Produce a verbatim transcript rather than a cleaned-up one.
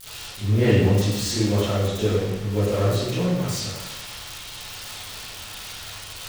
He merely wanted to see what I was doing and whether I was enjoying myself.